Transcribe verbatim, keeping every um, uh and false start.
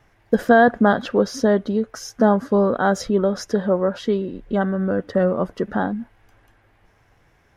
The third match was Serdyuk's downfall as he lost to Hiroshi Yamamoto of Japan.